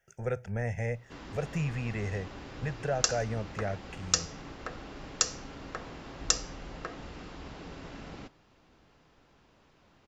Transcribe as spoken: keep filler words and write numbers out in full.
व्रत में है व्रती वीरे है, निद्रा का यों त्याग किए।